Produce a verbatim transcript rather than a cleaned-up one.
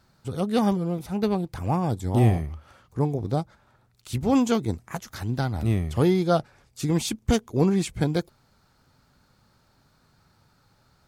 역경하면은 상대방이 당황하죠. 예. 그런 것보다 기본적인 아주 간단한 예. 저희가 지금 십 회 오늘이 십 회인데